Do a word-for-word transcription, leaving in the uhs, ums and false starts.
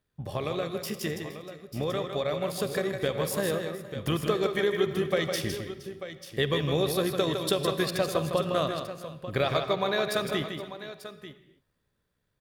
ଭଲ ଲାଗୁଛି ଯେ ମୋର ପରାମର୍ଶକାରୀ ବ୍ୟବସାୟ ଦ୍ରୁତ ଗତିରେ ବୃଦ୍ଧି ପାଇଛି ଏବଂ ମୋ ସହିତ ଉଚ୍ଚ ପ୍ରତିଷ୍ଠା ସମ୍ପନ୍ନ ଗ୍ରାହକମାନେ ଅଛନ୍ତି।